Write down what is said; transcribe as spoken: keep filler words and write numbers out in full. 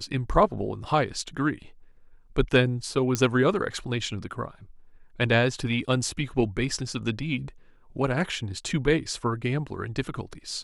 improbable in the highest degree. But then so was every other explanation of the crime. And as to the unspeakable baseness of the deed, what action is too base for a gambler in difficulties?